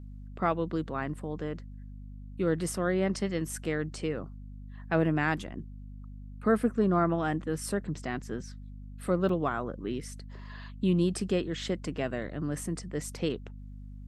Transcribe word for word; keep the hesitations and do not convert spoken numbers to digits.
probably blindfolded. You are disoriented and scared too, I would imagine. Perfectly normal under the circumstances, for a little while at least. You need to get your shit together and listen to this tape.